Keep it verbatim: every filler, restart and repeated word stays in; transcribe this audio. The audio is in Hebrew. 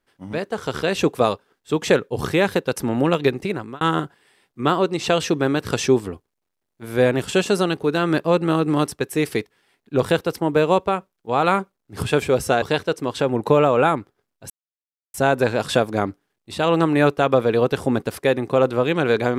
בטח אחרי שהוא כבר סוג של הוכיח את עצמו מול ארגנטינה, מה, מה עוד נשאר שהוא באמת חשוב לו? ואני חושב שזו נקודה מאוד מאוד מאוד ספציפית. להוכיח את עצמו באירופה, וואלה, אני חושב שהוא עשה, להוכיח את עצמו עכשיו מול כל העולם, עשה את זה עכשיו גם. נשאר לו גם להיות אבא ולראות איך הוא מתפקד עם כל הדברים האלה, וגם